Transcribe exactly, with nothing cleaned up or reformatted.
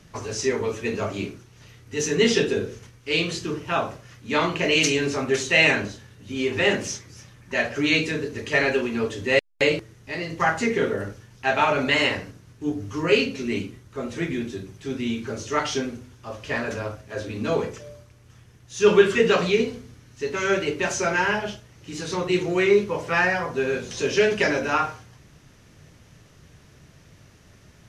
The Zeer Vriendarier. This initiative aims to help young Canadians understand the events that created the Canada we know today, and in particular about a man who greatly contributed to the construction of Canada as we know it. Sur Wilfrid Laurier, c'est un des personnages qui se sont dévoués pour faire de ce jeune Canada